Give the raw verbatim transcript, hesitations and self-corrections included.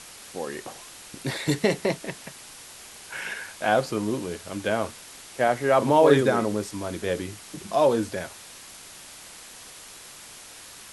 for you. Absolutely. I'm down. Cash it out. I'm always down to win some money, baby. Always down.